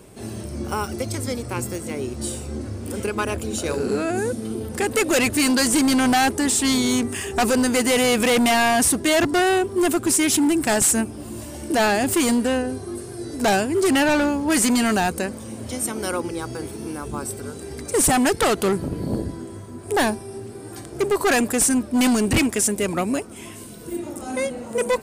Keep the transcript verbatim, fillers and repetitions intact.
De ce ați venit astăzi aici? Întrebarea clișeu. Categoric, fiind o zi minunată și având în vedere vremea superbă, ne-a făcut să ieșim din casă. Da, fiind, da, în general, o zi minunată. Ce înseamnă România pentru dumneavoastră? Ce înseamnă totul. Da. Ne bucurăm că sunt, ne mândrim că suntem români. Ne bucurăm.